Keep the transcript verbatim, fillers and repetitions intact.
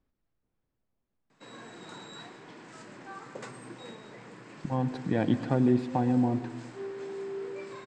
Mantıklı yani, İtalya, İspanya mantıklı.